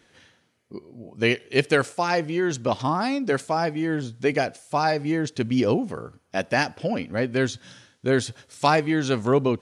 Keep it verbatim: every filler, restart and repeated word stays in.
They, if they're five years behind, they're five years, they got five years to be over at that point, right? There's, there's five years of Robo